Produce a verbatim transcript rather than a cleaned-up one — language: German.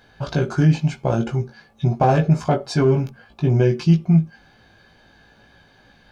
Nach der Kirchenspaltung in beiden Fraktionen, den Melkiten